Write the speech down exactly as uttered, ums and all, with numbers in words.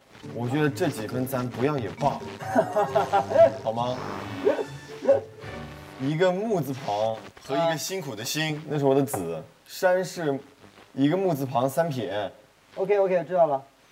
我觉得这几分咱不要也罢，好吗？一个木字旁和一个辛苦的辛，那是我的子。山是一个木字旁三撇。OK OK， 知道了。